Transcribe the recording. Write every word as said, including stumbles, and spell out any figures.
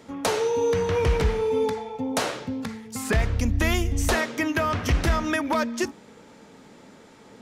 Second thing, second, don't you tell me what you